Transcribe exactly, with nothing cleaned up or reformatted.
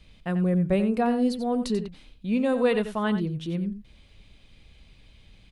And when Ben Gunn is wanted, you know where to find him, Jim.